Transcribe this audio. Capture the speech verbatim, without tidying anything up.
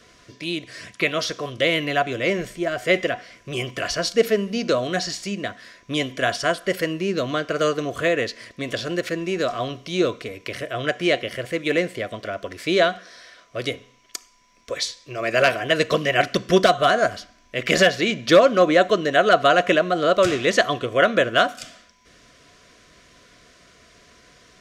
que no se condene la violencia, etcétera. Mientras has defendido a una asesina, mientras has defendido a un maltratador de mujeres, mientras has defendido a un tío que, que a una tía que ejerce violencia contra la policía, oye, pues no me da la gana de condenar tus putas balas. Es que es así, yo no voy a condenar las balas que le han mandado a Pablo Iglesias, aunque fueran verdad.